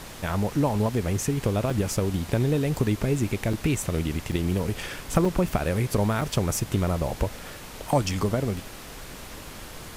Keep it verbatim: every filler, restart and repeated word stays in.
l'ONU aveva inserito l'Arabia Saudita nell'elenco dei paesi che calpestano i diritti dei minori, salvo poi fare retromarcia una settimana dopo. Oggi il governo di